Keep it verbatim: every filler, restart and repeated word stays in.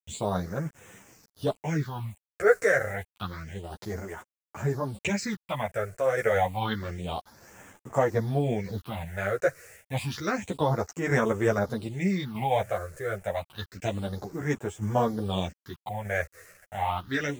Simon. Ja aivan pökerrettävän hyvä kirja. Aivan käsittämätön taidon ja voiman ja kaiken muun upean näyte. Ja siis lähtökohdat kirjalle vielä jotenkin niin luotaan työntävät, että tämmönen niinku yritysmagnaattikone, ää, vielä